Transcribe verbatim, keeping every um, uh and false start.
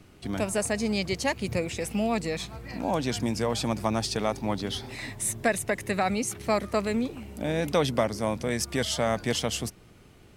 To w zasadzie nie dzieciaki, to już jest młodzież. Młodzież, między osiem a dwanaście lat młodzież. Z perspektywami sportowymi? E, dość bardzo, to jest pierwsza, pierwsza szóstka.